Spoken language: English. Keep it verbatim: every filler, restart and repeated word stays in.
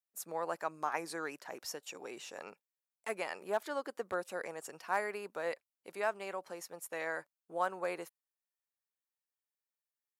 It's more like a misery type situation. Again, you have to look at the birth chart in its entirety, but if you have natal placements there, one way to